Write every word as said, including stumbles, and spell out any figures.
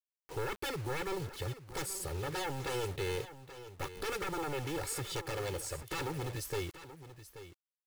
Hotel గోడలు ఎంత సన్నగా ఉంటాయంటే పక్కన గదుల నుండి అసహ్యకరమైన శబ్దాలు వినిపిస్తాయి.